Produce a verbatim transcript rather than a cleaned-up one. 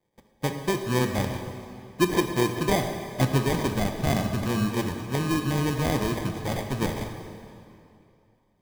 But first year back, this was for Quebec, and prevented that time to bring over twenty-eight million drivers to stop the race.